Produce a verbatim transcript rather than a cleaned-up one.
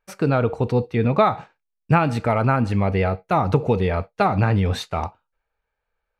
すくなることっていうのが、何時から何時までやった、どこでやった、何をした。